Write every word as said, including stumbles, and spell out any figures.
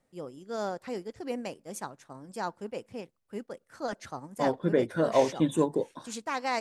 有一个它有一个特别美的小城叫魁北克魁北克城，在魁北克哦，听说过，就是大概